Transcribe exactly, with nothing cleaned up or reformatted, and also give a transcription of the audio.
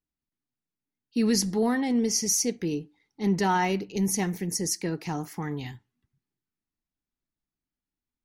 He was born in Mississippi and died in San Francisco, California.